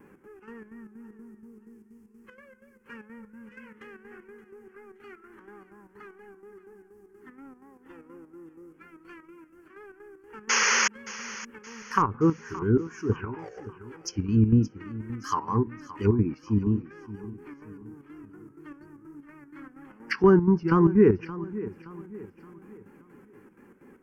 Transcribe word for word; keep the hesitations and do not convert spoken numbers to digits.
唱歌词四首，请一唐刘禹锡。春江月，